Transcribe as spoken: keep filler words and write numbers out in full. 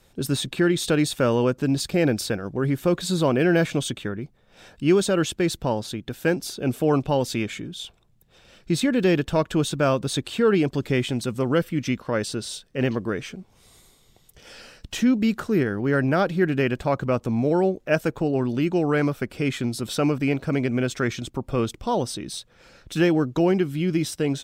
is the Security Studies Fellow at the Niskanen Center, where he focuses on international security, U S outer space policy, defense, and foreign policy issues. He's here today to talk to us about the security implications of the refugee crisis and immigration. To be clear, we are not here today to talk about the moral, ethical, or legal ramifications of some of the incoming administration's proposed policies. Today, we're going to view these things